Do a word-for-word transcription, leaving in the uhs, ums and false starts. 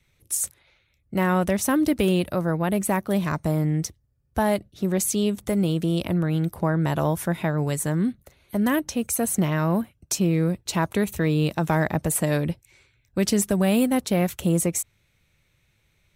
Now, there's some debate over what exactly happened, but he received the Navy and Marine Corps Medal for heroism. And that takes us now to chapter three of our episode, which is the way that J F K's ex-